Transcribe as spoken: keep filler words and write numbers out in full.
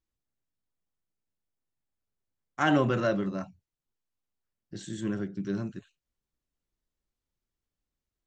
Ah, no, verdad, verdad. Eso sí es un efecto interesante.